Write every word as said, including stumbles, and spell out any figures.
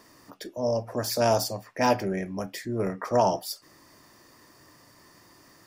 or process of gathering mature crops.